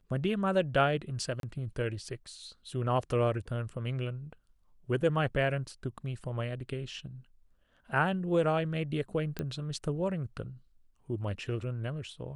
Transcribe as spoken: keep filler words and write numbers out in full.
My dear mother died in seventeen thirty-six, soon after our return from England, whither my parents took me for my education, and where I made the acquaintance of Mister Warrington, whom my children never saw.